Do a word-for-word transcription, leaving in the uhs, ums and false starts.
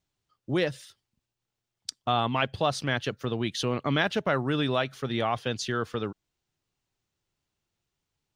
with uh, my plus matchup for the week. So a matchup I really like for the offense here for the